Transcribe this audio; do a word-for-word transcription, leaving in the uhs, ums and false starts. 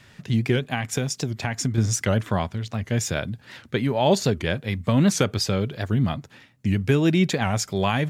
You get access to the Tax and Business Guide for Authors, like I said, but you also get a bonus episode every month, the ability to ask live